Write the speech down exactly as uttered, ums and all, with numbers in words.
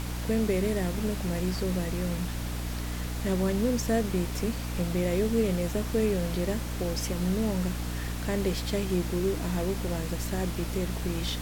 kw'embeera eragume kumara izooba lyona. Na bwanyuma omu sabiiti embeera y'obwire neeza kweyongyera kwosya munonga kandi eshikye ahaiguru ahabw'okubanza sabiiti erikwija.